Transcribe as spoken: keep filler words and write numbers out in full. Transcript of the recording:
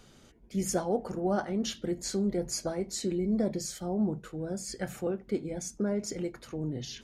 Die Saugrohreinspritzung der zwei Zylinder des V-Motors erfolgte erstmals elektronisch.